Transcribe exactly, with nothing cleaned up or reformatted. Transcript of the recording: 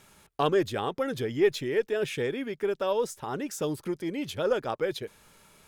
અમે જ્યાં પણ જઈએ છીએ ત્યાં શેરી વિક્રેતાઓ સ્થાનિક સંસ્કૃતિની ઝલક આપે છે.